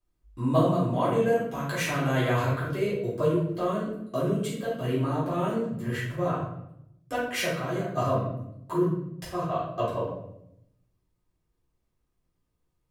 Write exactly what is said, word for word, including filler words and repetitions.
मम माड्युलर्पाकशालायाः कृते उपयुक्तान् अनुचितपरिमापान् दृष्ट्वा तक्षकाय अहं क्रुद्धः अभवम्।